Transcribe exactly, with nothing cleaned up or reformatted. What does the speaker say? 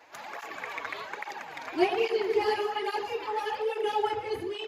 Ladies and gentlemen, I think a lot of you know what this means.